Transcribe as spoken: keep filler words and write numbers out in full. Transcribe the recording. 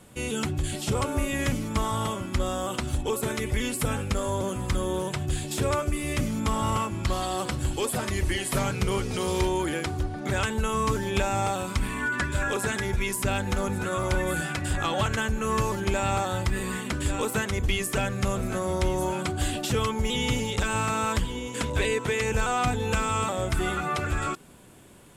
Show me mama, osani bisa no no. Show me mama, osani bisa no no. Yeah, me I know love, osani bisa no no. I wanna know love, osani bisa no no. Show me ah, baby, la love.